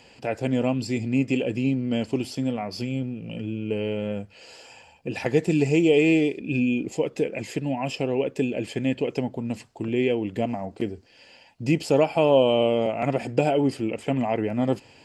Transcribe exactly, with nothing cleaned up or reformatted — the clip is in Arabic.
بتاعت هاني رمزي، هنيدي القديم، فول الصين العظيم، ال- الحاجات اللي هي ايه ال- في وقت ألفين وعشرة، وقت الألفينات، وقت ما كنا في الكلية والجامعة وكده. دي بصراحة أنا بحبها قوي في الأفلام العربي. يعني أنا